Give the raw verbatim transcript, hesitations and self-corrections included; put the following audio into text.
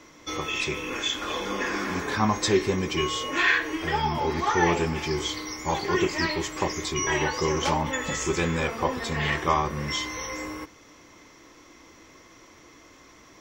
property. You cannot take images um, or record images of other people's property or what goes on within their property and their gardens.